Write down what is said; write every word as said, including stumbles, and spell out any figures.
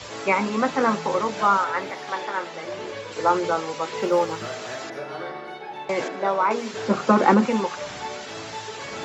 يعني مثلا في أوروبا عندك مثلا باريس ولندن وبرشلونة. لو عايز تختار أماكن مختلفة